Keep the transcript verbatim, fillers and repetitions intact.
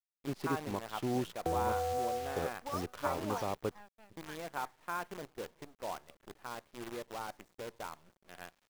ข้างนึงนะครับกับว่าม้วนหน้าทีนี้ครับท่าที่มันเกิดขึ้นก่อนเนี่ยคือท่าที่เรียกว่า pistol jump นะฮะ